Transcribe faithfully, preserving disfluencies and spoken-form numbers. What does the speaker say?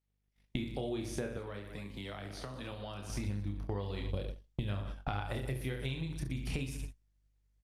he always said the right thing here. I certainly don't want to see him do poorly, but, you know, uh, if you're aiming to be case